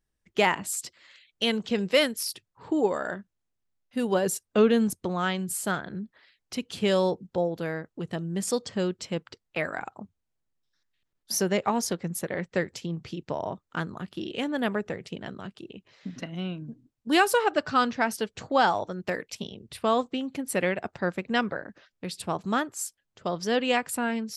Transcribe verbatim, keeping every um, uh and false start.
guest and convinced Hur, who was Odin's blind son, to kill Balder with a mistletoe-tipped arrow. So they also consider thirteen people unlucky and the number thirteen unlucky. Dang. We also have the contrast of twelve and thirteen. twelve being considered a perfect number. There's twelve months, twelve zodiac signs,